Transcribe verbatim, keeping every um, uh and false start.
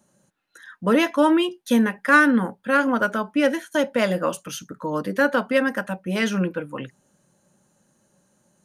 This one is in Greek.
Μπορεί ακόμη και να κάνω πράγματα τα οποία δεν θα τα επέλεγα ως προσωπικότητα, τα οποία με καταπιέζουν υπερβολικά.